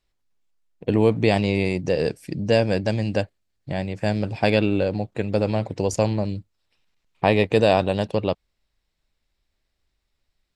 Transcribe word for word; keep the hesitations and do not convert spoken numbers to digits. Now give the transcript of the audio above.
الويب يعني ده في- ده ده من ده. يعني فاهم الحاجة اللي ممكن بدل ما انا كنت بصمم حاجة كده اعلانات ولا